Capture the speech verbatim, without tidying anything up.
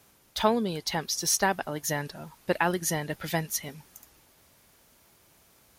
Ptolemy attempts to stab Alexander, but Alexander prevents him.